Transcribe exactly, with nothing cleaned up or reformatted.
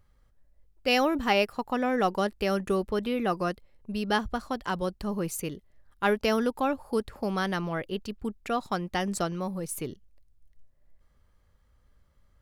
তেওঁৰ ভায়েকসকলৰ লগত তেওঁ দ্ৰৌপদীৰ লগত বিবাহপাশত আবদ্ধ হৈছিল আৰু তেওঁলোকৰ সুতসোমা নামৰ এটি পুত্ৰ সন্তান জন্ম হৈছিল।